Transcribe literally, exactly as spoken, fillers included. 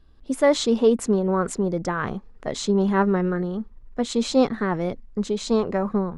He says she hates me and wants me to die, that she may have my money, but she shan't have it, and she shan't go home.